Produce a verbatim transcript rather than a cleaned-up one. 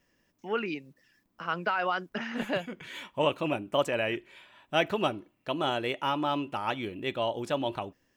虎年行大運。好啊，Coleman，多謝你。啊，Coleman，咁啊，你啱啱打完呢個澳洲網球